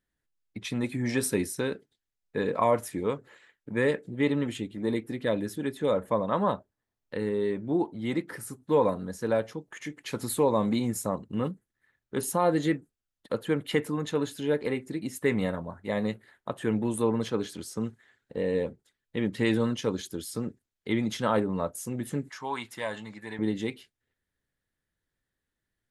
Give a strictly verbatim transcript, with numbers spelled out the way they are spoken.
içindeki hücre sayısı e, artıyor ve verimli bir şekilde elektrik eldesi üretiyorlar falan ama e, bu yeri kısıtlı olan, mesela çok küçük çatısı olan bir insanın ve sadece atıyorum kettle'ını çalıştıracak elektrik istemeyen, ama yani atıyorum buzdolabını çalıştırsın, e, ne bileyim televizyonunu çalıştırsın, evin içini aydınlatsın, bütün çoğu ihtiyacını giderebilecek